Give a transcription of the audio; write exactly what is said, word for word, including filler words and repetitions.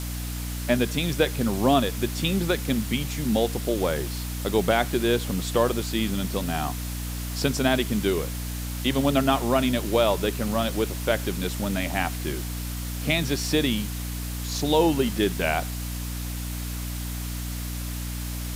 and the teams that can run it, the teams that can beat you multiple ways. I go back to this from the start of the season until now. Cincinnati can do it. Even when they're not running it well, they can run it with effectiveness when they have to. Kansas City slowly did that.